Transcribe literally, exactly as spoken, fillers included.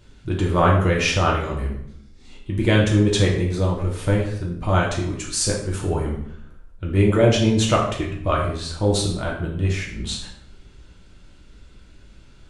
the divine grace shining on him, he began to imitate the example of faith and piety which was set before him, and being gradually instructed by his wholesome admonitions,